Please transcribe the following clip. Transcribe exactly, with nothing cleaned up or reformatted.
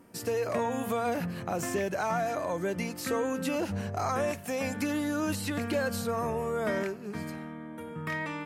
Stay over, I said I already told you. I think that you should get some rest.